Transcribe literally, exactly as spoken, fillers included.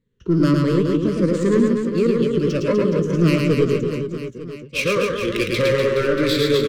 Kullanmayı tasarısının bir yapılacak olmamasını hayal edelim. Sure, you can turn over every single